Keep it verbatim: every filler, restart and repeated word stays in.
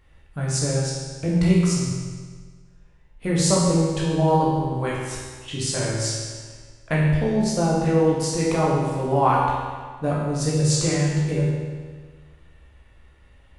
I says, and takes them. Here's something to wallop 'em with, she says, and pulls that there old stick out of the lot that was in a stand in